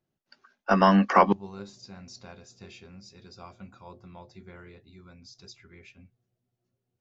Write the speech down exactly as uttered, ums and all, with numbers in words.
Among probabilists and statisticians, it is often called the multivariate Ewens distribution.